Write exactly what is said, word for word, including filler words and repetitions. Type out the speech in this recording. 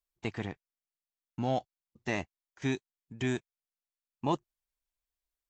てくる。もてくる。も